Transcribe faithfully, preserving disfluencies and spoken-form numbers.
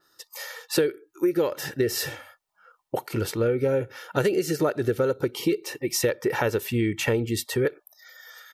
So we got this Oculus logo. I think this is like the developer kit, except it has a few changes to it.